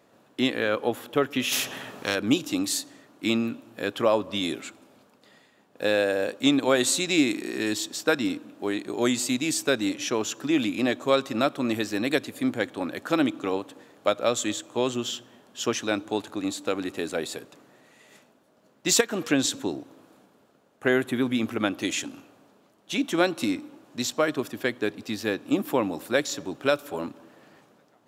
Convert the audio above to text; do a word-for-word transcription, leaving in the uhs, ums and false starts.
in, uh, of Turkish uh, meetings in, uh, throughout the year. Uh, in O E C D uh, study, O E C D study shows clearly inequality not only has a negative impact on economic growth, but also it causes social and political instability, as I said. The second principle, priority will be implementation. G twenty, despite of the fact that it is an informal, flexible platform,